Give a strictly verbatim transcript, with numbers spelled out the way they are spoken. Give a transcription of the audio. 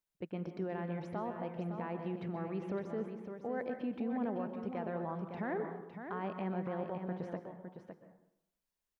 Begin to do it on yourself. I can guide you to more resources. Or if you do want to work together long term, I am available for just a